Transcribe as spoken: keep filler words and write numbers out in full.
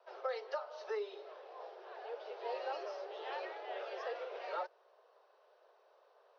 Right, that's the...